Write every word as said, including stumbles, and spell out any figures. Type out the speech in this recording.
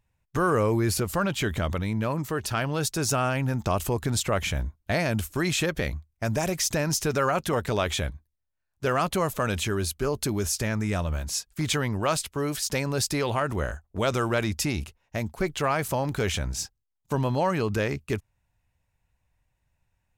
Burrow is a furniture company known for timeless design and thoughtful construction, and free shipping, and that extends to their outdoor collection. Their outdoor furniture is built to withstand the elements, featuring rust-proof stainless steel hardware, weather-ready teak, and quick-dry foam cushions. For Memorial Day, get